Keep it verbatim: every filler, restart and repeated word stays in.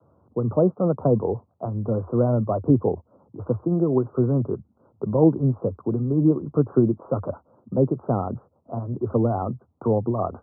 When placed on a table and uh, surrounded by people, if a finger was presented, the bold insect would immediately protrude its sucker, make a charge, and, if allowed, draw blood.